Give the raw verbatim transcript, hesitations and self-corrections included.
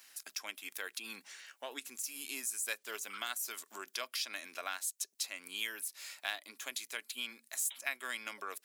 twenty thirteen. What we can see is, is that there's a massive reduction in the last ten years. Uh, in twenty thirteen, a staggering number of